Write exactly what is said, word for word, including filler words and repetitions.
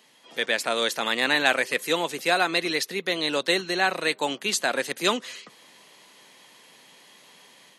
Pepe ha estado esta mañana en la recepción oficial a Meryl Streep en el Hotel de la Reconquista, recepción